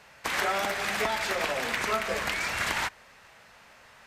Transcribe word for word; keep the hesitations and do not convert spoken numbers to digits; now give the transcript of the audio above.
John Gacho, trumpet.